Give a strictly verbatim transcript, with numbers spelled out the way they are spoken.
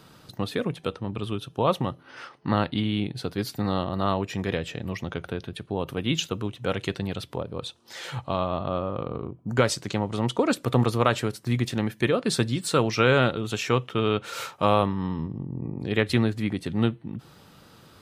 атмосферу, у тебя там образуется плазма, и, соответственно, она очень горячая, нужно как-то это тепло отводить, чтобы у тебя ракета не расплавилась. Гасит таким образом скорость, потом разворачивается двигателями вперед и садится уже за счет реактивных двигателей. Ну,